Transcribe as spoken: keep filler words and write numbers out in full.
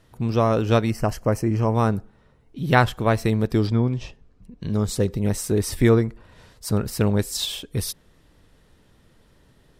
Como já, já disse, acho que vai sair Giovane e acho que vai sair Mateus Nunes. Não sei, tenho esse, esse feeling. Serão esses, esses